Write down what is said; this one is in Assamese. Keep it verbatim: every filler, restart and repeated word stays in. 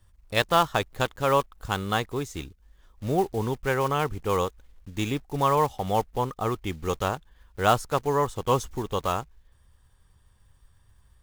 এটা সাক্ষাৎকাৰত খান্নাই কৈছিল, "মোৰ অনুপ্ৰেৰণাৰ ভিতৰত দিলীপ কুমাৰৰ সমৰ্পণ আৰু তীব্ৰতা, ৰাজ কাপুৰৰ স্বতঃস্ফূৰ্ততা,